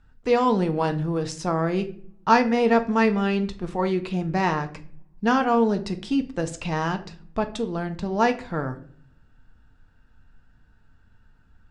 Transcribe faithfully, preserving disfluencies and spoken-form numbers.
The only one who is sorry. I made up my mind before you came back, not only to keep this cat, but to learn to like her.